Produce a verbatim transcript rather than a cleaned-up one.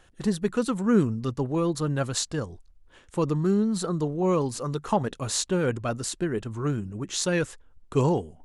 It is because of Rune that the worlds are never still. For the moons and the worlds and the comet are stirred by the spirit of Rune, which saith, Go.